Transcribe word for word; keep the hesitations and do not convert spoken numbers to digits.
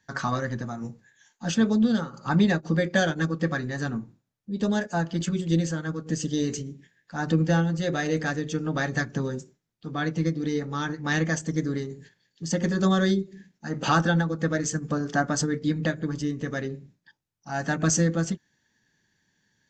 খাবারও খেতে পারবো। আসলে বন্ধু না, আমি না খুব একটা রান্না করতে পারি না জানো। আমি তোমার আহ, কিছু কিছু জিনিস রান্না করতে শিখে গেছি। কারণ তুমি তো জানো যে বাইরে কাজের জন্য বাইরে থাকতে হয়, তো বাড়ি থেকে দূরে, মার মায়ের কাছ থেকে দূরে। তো সেক্ষেত্রে তোমার ওই ওই ভাত রান্না করতে পারি সিম্পল, তার পাশে ওই ডিমটা একটু ভেজে নিতে পারি। আর তার পাশে পাশে